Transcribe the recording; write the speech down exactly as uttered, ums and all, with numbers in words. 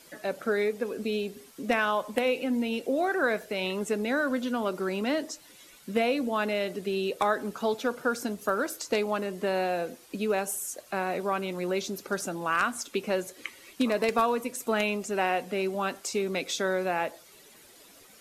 approved. That would be now they in the order of things in their original agreement. They wanted the art and culture person first. They wanted the U S uh, Iranian relations person last because, you know, they've always explained that they want to make sure that